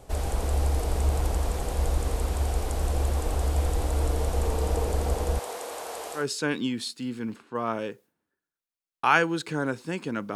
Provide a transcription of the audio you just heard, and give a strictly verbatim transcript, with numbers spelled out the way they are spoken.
I sent you Stephen Fry. I was kind of thinking about